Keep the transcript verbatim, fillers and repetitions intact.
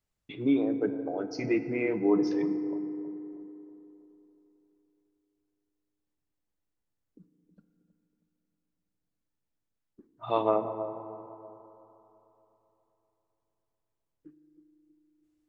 देखनी है, बट कौन सी देखनी है वो डिसाइड नहीं हुआ। हाँ हाँ।